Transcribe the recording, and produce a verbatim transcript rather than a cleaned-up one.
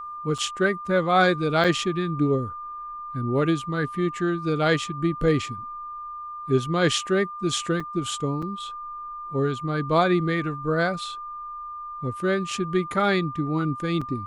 What strength have I that I should endure? And what is my future that I should be patient? Is my strength the strength of stones? Or is my body made of brass? A friend should be kind to one fainting,